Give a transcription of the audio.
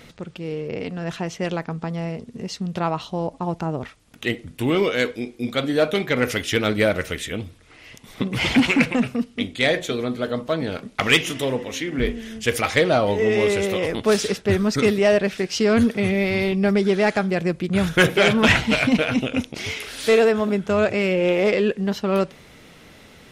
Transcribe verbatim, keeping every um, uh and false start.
porque no deja de ser la campaña, es un trabajo agotador. Tuve eh, un, un candidato en que reflexiona el día de reflexión. ¿En qué ha hecho durante la campaña? ¿Habrá hecho todo lo posible? ¿Se flagela o cómo es esto? Eh, pues esperemos que el día de reflexión eh, no me lleve a cambiar de opinión. Pero de momento eh, no solo lo